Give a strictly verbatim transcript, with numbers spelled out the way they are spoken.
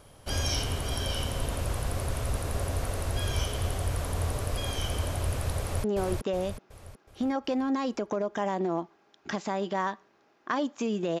において、日の気のないところからの火災が相次いで